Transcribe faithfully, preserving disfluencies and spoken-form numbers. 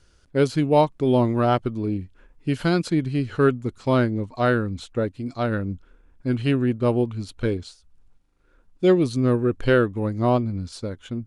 As he walked along rapidly, he fancied he heard the clang of iron striking iron, and he redoubled his pace. There was no repair going on in his section,